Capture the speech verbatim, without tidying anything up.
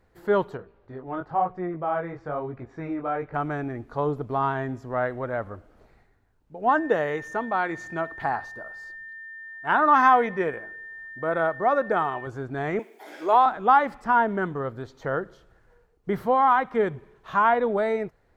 filtered. Didn't want to talk to anybody so we could see anybody come in and close the blinds, right, whatever. But one day, somebody snuck past us. And I don't know how he did it, but uh, Brother Don was his name, lifetime member of this church. Before I could hide away,